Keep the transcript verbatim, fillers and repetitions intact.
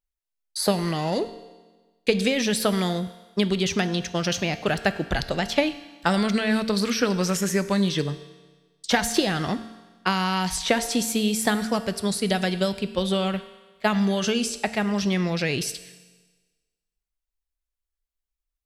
so mnou, keď vieš, že so mnou nebudeš mať nič, môžeš mi akurát tak upratovať, hej? Ale možno jeho to vzrušilo, lebo zase si ho ponížila. Z časti áno. A z časti si sám chlapec musí dávať veľký pozor, kam môže ísť a kam už nemôže ísť.